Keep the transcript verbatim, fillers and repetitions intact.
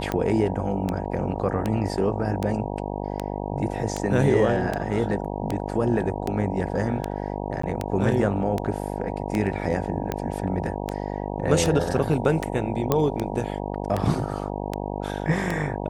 العشوائية اللي هم كانوا مقررين يسرقوا بيها البنك دي، تحس ان هي ايوه ايوه هي اللي بتولد الكوميديا، فاهم؟ يعني كوميديا ايوه الموقف كتير الحقيقة في ال- في الفيلم ده. مشهد اختراق اه البنك كان بيموت من الضحك. آه.